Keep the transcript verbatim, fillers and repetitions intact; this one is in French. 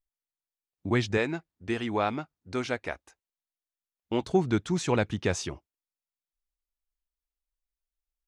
Weshden, Berrywam, Doja Cat. On trouve de tout sur l'application.